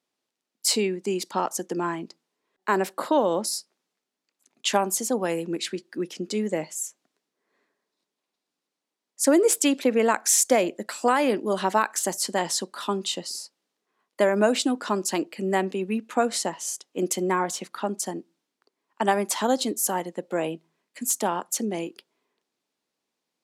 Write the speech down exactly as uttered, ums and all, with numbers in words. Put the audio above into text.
to these parts of the mind. And of course, trance is a way in which we, we can do this. So in this deeply relaxed state, the client will have access to their subconscious. Their emotional content can then be reprocessed into narrative content, and our intelligent side of the brain can start to make